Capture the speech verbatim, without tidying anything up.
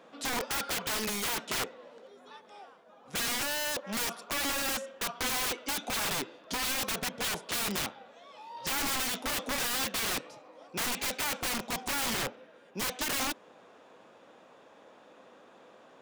aka ndani yake. The law must always apply equally to all the people of Kenya. Jana nilikuwa kule Eldoret na nikakaa kwa mkutano na kila